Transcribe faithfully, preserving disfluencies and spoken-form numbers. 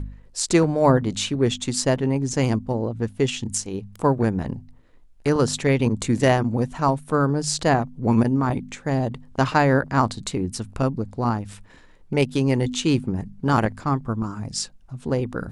Still more did she wish to set an example of efficiency for women, illustrating to them with how firm a step women might tread the higher altitudes of public life, making an achievement, not a compromise, of labor.